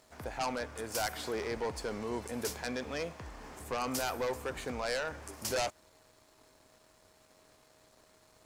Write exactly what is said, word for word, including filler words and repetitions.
The helmet is actually able to move independently from that low friction layer. The